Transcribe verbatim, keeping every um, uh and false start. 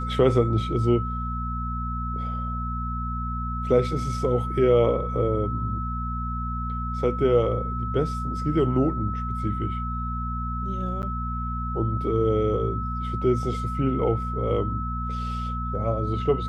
Ich weiß halt nicht, also vielleicht ist es auch eher, ähm, ist halt der, die besten, es geht ja um Noten spezifisch. Ja. Und äh, ich würde jetzt nicht so viel auf, ähm, ja, also ich glaube, es